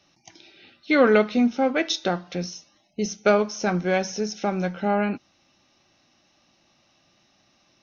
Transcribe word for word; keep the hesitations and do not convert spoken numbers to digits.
"You're looking for witch doctors." He spoke some verses from the Koran.